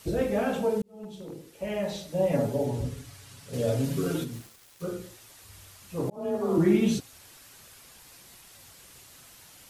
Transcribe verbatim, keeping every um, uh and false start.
Is that guys what he's doing? So cast down, Lord. Yeah, in prison. But for whatever reason,